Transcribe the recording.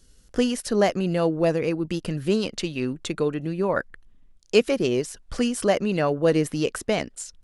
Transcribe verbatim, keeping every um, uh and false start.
Please to let me know whether it would be convenient to you to go to New York. If it is, please let me know what is the expense.